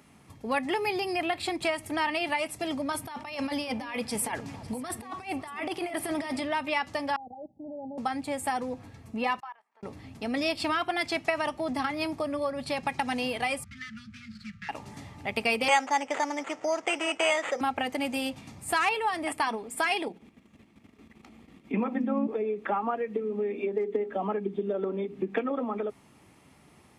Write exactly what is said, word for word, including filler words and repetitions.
వడ్లు మిల్లింగ్ నిర్లక్ష్యం చేస్తున్నారని రైస్ మిల్ గుమస్తాపై ఎమ్మెల్యే దాడి చేశారు. గుమస్తాపై దాడికి నిరసనగా జిల్లా వ్యాప్తంగా రైస్ మిల్లులను బంద్ చేశారు వ్యాపారస్తులు. ఎమ్మెల్యే క్షమాపణ చెప్పే వరకు ధాన్యం కొనుగోలు చేపట్టమని రైస్ మిల్లర్లు చెప్పారు. ఇదే అంశానికి సంబంధించి పూర్తి డీటెయిల్స్ మా ప్రతినిధి సాయిలు అందిస్తారు. సాయిలు హిమబిందు, ఈ కామారెడ్డి ఏదైతే కామారెడ్డి జిల్లాలోని బిక్కనూరు మండలం